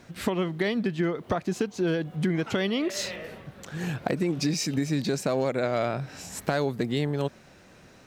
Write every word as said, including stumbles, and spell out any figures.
For the game, did you practice it uh, during the trainings? I think this, this is just our uh, style of the game, you know.